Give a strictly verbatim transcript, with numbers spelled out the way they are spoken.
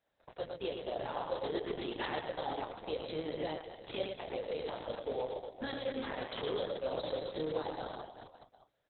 分店的，然后或者是自己开的小店，其实现在天台也非常的多。那天台除了牛舌之外呢，